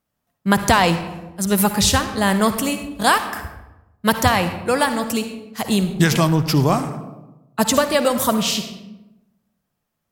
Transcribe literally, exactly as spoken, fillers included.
מתי? אז בבקשה לענות לי רק מתי, לא לענות לי האם. יש לנו תשובה? התשובה תהיה ביום חמישי.